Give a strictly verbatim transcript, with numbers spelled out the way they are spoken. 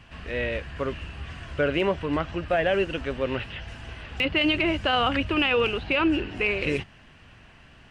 eh, por, perdimos por más culpa del árbitro que por nuestra. Este año que has estado, ¿has visto una evolución de...? Sí.